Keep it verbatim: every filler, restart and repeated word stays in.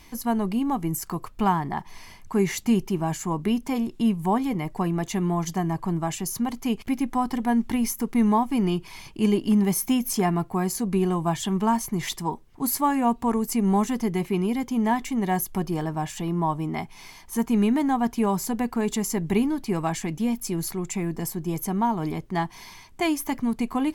zvanog imovinskog plana koji štiti vašu obitelj i voljene kojima će možda nakon vaše smrti biti potreban pristup imovini ili investicijama koje su bile u vašem vlasništvu. U svojoj oporuci možete definirati način raspodjele vaše imovine, zatim imenovati osobe koje će se brinuti o vašoj djeci u slučaju da su djeca maloljetna, te istaknuti koliko